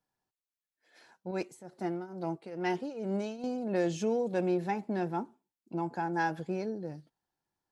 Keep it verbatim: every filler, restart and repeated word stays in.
Oui, certainement. Donc, heu, Marie est née le jour de mes vingt-neuf ans, donc en avril.